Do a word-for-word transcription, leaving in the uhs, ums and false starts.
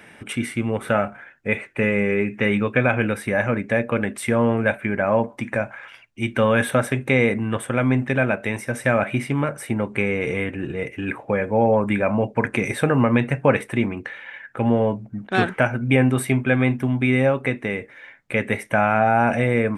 muchísimo, o sea, este, te digo que las velocidades ahorita de conexión, la fibra óptica y todo eso hacen que no solamente la latencia sea bajísima, sino que el, el juego, digamos, porque eso normalmente es por streaming, como tú Claro. estás viendo simplemente un video que te, que te está